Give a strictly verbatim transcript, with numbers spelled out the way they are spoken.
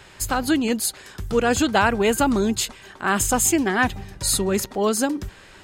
Estados Unidos por ajudar o ex-amante a assassinar sua esposa